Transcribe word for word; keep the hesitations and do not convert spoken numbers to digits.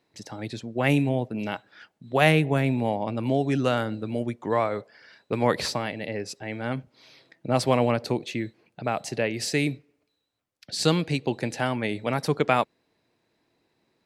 It's tiny, just way more than that. Way, way more. And the more we learn, the more we grow, the more exciting it is. Amen? And that's what I want to talk to you about today. You see, some people can tell me, when I talk about